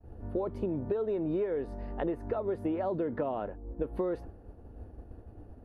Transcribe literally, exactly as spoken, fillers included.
fourteen billion years and discovers the Elder God, the first